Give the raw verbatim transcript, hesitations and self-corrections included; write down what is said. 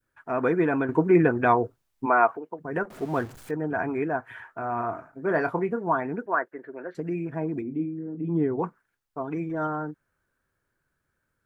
Ờ, bởi vì là mình cũng đi lần đầu mà cũng không phải đất của mình, cho nên là anh nghĩ là ờ, với lại là không đi nước ngoài nữa. Nước ngoài thì thường là nó sẽ đi hay bị đi đi nhiều quá, còn đi ờ,